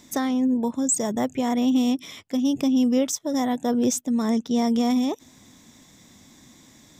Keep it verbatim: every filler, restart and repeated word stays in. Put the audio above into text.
Design बहुत ज़्यादा प्यारे हैं। कहीं कहीं बीड्स वगैरह का भी इस्तेमाल किया गया है।